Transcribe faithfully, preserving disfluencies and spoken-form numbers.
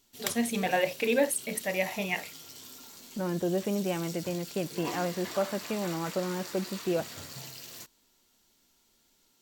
Entonces, si me la describes, estaría genial. No, entonces definitivamente tienes que, sí, a veces pasa que uno va con una expectativa